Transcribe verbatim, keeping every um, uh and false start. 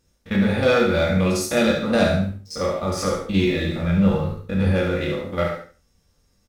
Det behöver nollstället på den, så alltså y är lika med noll. Det behöver vi vara